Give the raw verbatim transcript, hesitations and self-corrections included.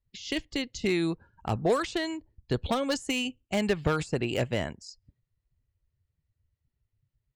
shifted to abortion, diplomacy, and diversity events.